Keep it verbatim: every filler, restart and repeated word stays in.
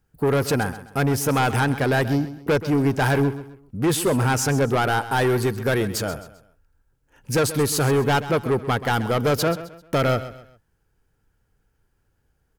को रचना अनि समाधानका लागि प्रतियोगिताहरू विश्व महासङ्घद्वारा आयोजित गरिन्छ, जसले सहयोगात्मक रूपमा काम गर्दछ तर